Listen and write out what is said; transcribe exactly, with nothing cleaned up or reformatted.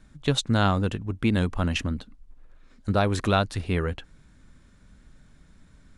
just now that it would be no punishment, and I was glad to hear it.